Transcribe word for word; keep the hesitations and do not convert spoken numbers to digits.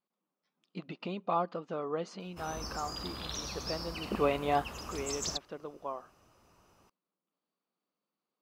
It became part of the Raseiniai County in the independent Lithuania created after the war.